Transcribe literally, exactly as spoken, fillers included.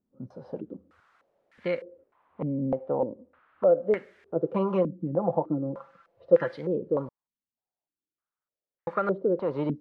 とすると。で、えーとまあ、であと権限っていうのも他の人たちにどんどん他の人たちが自立